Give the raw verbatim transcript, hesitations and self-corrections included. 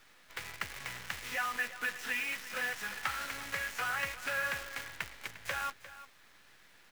Ja, mit Betriebsräten an der Seite.